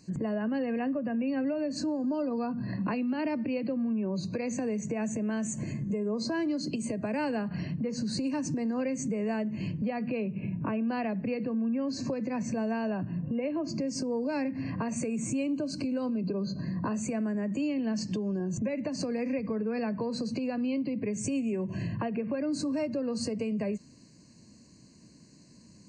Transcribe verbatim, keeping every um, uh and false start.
La dama de blanco también habló de su homóloga Aymara Prieto Muñoz, presa desde hace más de dos años y separada de sus hijas menores de edad, ya que Aymara Prieto Muñoz fue trasladada lejos de su hogar a seiscientos kilómetros hacia Manatí en Las Tunas. Berta Soler recordó el acoso, hostigamiento y presidio al que fueron sujetos los setenta y